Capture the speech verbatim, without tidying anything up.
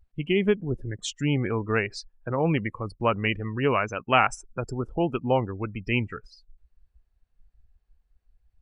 He gave it with an extreme ill grace, and only because Blood made him realize at last that to withhold it longer would be dangerous.